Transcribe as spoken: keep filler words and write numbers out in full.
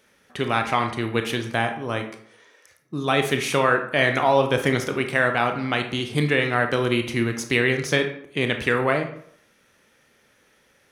to latch onto, which is that like life is short and all of the things that we care about might be hindering our ability to experience it in a pure way.